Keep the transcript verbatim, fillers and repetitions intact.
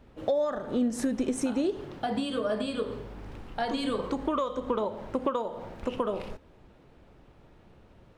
or in Sudhi, Siddhi? Adiru, adiru, adiru. Tukudo, tukudo, tukudo, tukudo.